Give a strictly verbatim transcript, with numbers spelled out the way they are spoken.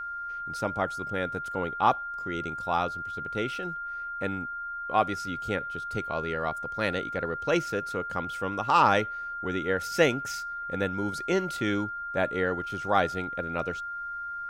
In some parts of the planet, that's going up, creating clouds and precipitation. And obviously, you can't just take all the air off the planet. You got to replace it, so it comes from the high, where the air sinks, and then moves into that air which is rising at another.